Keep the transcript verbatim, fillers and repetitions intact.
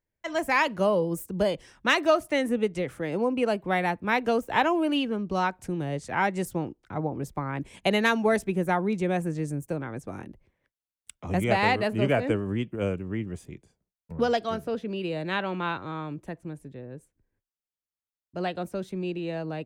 Listen, I ghost, but my ghosting's a bit different. It won't be like right after my ghost. I don't really even block too much. I just won't. I won't respond, and then I'm worse because I'll read your messages and still not respond. Oh, That's bad. The, That's you got the read uh, the read receipts. Well, like on social media, not on my um text messages, but like on social media, like